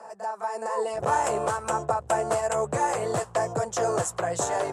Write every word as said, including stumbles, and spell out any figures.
Давай наливай, мама, папа, не ругай, лето кончилось, прощай.